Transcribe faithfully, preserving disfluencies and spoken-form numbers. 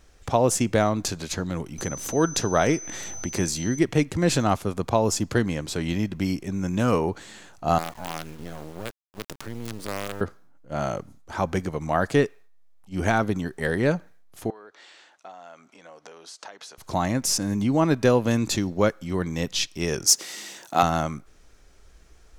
policy bound to determine what you can afford to write, because you get paid commission off of the policy premium. So you need to be in the know uh, on, you know, what, what the premiums are, uh, how big of a market you have in your area for, um, you know, those types of clients. And you want to delve into what your niche is. Um,